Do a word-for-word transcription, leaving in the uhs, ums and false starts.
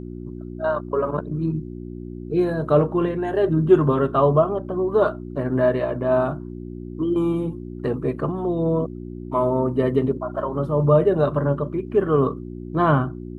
Nah, pulang lagi. Iya, kalau kulinernya jujur baru tahu banget aku gak. Kayak dari ada mie, tempe kemul, mau jajan di Pasar Wonosobo aja nggak pernah kepikir dulu. Nah,